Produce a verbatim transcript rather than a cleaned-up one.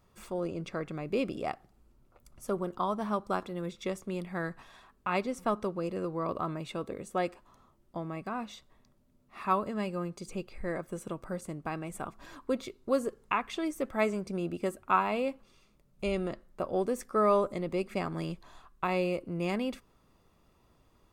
fully in charge of my baby yet. So when all the help left and it was just me and her, I just felt the weight of the world on my shoulders. Like, oh my gosh, how am I going to take care of this little person by myself? Which was actually surprising to me because I am the oldest girl in a big family. I nannied